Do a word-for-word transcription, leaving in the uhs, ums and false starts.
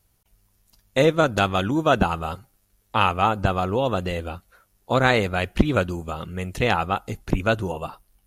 Eva dava l'uva ad Ava, Ava dava l'uova ad Eva. Ora Eva è priva d'uva, mentre Ava è priva d'uova.